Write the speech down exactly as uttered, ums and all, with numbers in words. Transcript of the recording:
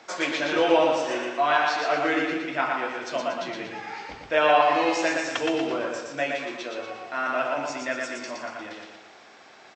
speech, and in all honesty, I actually, I really couldn't be happier for Tom and Julie. They are, in all senses of all the words, made for each other, and I've honestly never seen Tom happier.